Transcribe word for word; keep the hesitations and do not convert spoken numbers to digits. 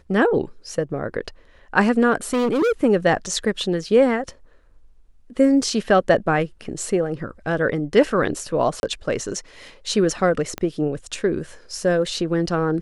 "No," said Margaret. "I have not seen anything of that description as yet." Then she felt that by concealing her utter indifference to all such places, she was hardly speaking with truth, so she went on,